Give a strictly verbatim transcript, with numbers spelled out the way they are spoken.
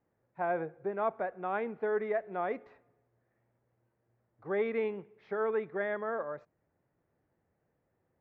have been up at nine thirty at night grading Shirley Grammer or